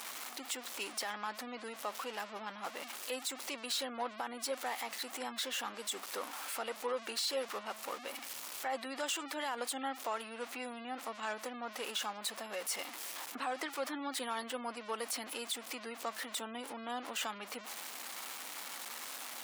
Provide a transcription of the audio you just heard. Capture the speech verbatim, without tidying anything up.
একটি চুক্তি যার মাধ্যমে দুই পক্ষই লাভবান হবে। এই চুক্তি বিশ্বের মোট বাণিজ্যের প্রায় এক তৃতীয়াংশের সঙ্গে যুক্ত, ফলে পুরো বিশ্বে এর প্রভাব পড়বে। প্রায় দুই দশক ধরে আলোচনার পর ইউরোপীয় ইউনিয়ন ও ভারতের মধ্যে এই সমঝোতা হয়েছে। ভারতের প্রধানমন্ত্রী নরেন্দ্র মোদী বলেছেন, এই চুক্তি দুই পক্ষের জন্যই উন্নয়ন ও সমৃদ্ধি